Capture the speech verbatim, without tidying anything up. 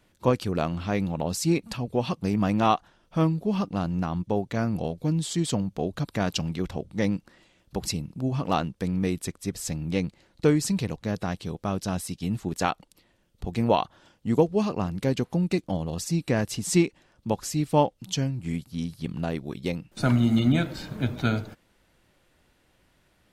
該橋樑係俄羅斯透過克里米亞向烏克蘭南部嘅俄軍輸送補給嘅重要途徑。目前烏克蘭並未直接承認對星期六嘅大橋爆炸事件負責。普京話，如果烏克蘭繼續攻擊俄羅斯嘅設施，莫斯科將予以嚴厲回應。